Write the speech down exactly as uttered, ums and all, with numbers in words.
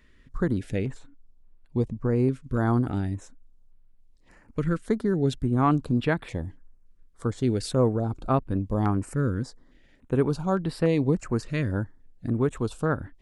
pretty face, with brave brown eyes. But her figure was beyond conjecture, for she was so wrapped up in brown furs that it was hard to say which was hair and which was fur.